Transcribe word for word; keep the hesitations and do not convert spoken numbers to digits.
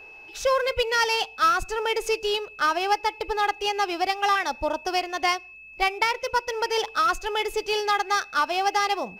കിഷോറിന് പിന്നാലെ ആസ്റ്റർ മെഡിസിറ്റിയും അവയവ തട്ടിപ്പ് നടത്തിയെന്ന വിവരങ്ങളാണ് പുറത്തുവരുന്നത്. രണ്ടായിരത്തി പത്തൊൻപതിൽ ആസ്റ്റർ മെഡിസിറ്റിയിൽ നടന്ന അവയവദാനവും